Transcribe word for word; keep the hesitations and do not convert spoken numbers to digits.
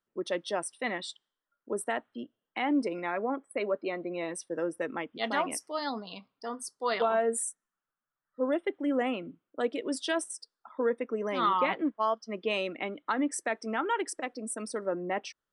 which I just finished, was that the ending, now I won't say what the ending is for those that might be yeah, playing it. Yeah, don't spoil me. Don't spoil. Was horrifically lame. Like, it was just horrifically lame. Aww. You get involved in a game, and I'm expecting, now I'm not expecting some sort of a Metro